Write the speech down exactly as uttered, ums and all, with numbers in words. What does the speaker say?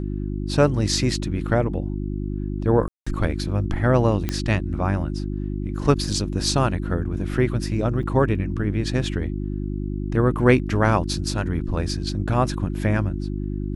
suddenly ceased to be credible. There were earthquakes of unparalleled extent and violence. Eclipses of the sun occurred with a frequency unrecorded in previous history. There were great droughts in sundry places and consequent famines.